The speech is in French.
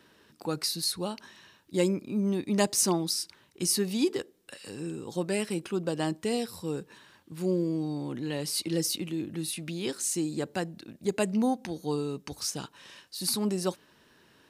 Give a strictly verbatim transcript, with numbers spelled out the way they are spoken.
quoi que ce soit. Il y a une, une, une absence. Et ce vide, euh, Robert et Claude Badinter euh, vont la, la, le, le subir. Il n'y a, a pas de mots pour, euh, pour ça. Ce sont des or-